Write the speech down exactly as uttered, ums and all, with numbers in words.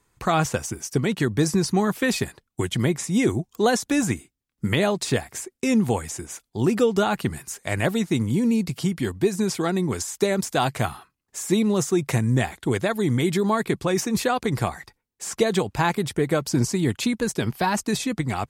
processes to make your business more efficient, which makes you less busy. Mail checks, invoices, legal documents, and everything you need to keep your business running with Stamps dot com. Seamlessly connect with every major marketplace and shopping cart. Schedule package pickups and see your cheapest and fastest shipping options